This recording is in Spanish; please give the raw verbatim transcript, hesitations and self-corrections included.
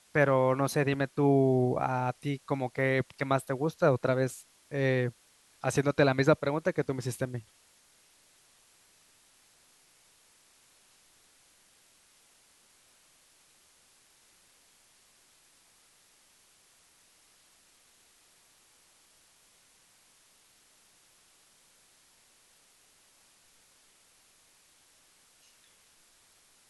Pero no sé, dime tú a ti como que qué más te gusta, otra vez eh, haciéndote la misma pregunta que tú me hiciste a mí.